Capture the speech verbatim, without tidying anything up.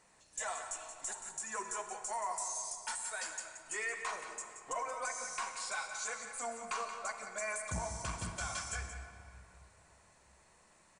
Yeah, Mister D O double R, I say, yeah, brother. Rolling like a big shot, Chevy tuned up like a NASCAR stop.